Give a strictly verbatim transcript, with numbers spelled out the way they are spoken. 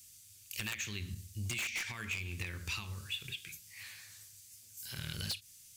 and actually discharging their power, so to speak. Uh, that's